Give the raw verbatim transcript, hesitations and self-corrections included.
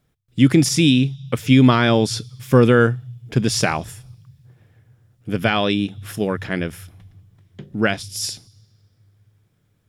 You can see a few miles further to the south, the valley floor kind of rests